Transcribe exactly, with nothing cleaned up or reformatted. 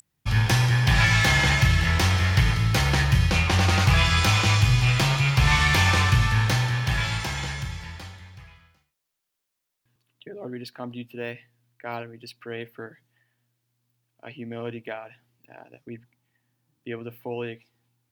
Dear Lord, we just come to you today, God, and we just pray for a humility, God, uh, that we'd be able to fully